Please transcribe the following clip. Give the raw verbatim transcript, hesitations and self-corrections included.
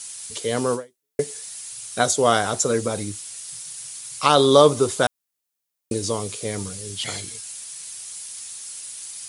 camera right there. That's why I tell everybody, I love the fact that it is on camera in China.